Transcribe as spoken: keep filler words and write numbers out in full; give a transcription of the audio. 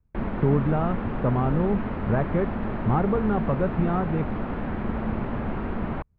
ટોડલા, કમાનો, racket, માર્બલના પગથિયાં દેખ